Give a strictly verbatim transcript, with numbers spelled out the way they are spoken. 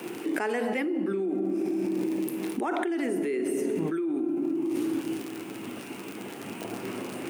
Color them blue. What color is this? Blue.